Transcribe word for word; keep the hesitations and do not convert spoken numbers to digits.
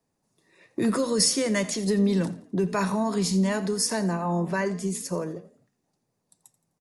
Ugo Rossi est natif de Milan, de parents originaires d'Ossana en Val di Sole.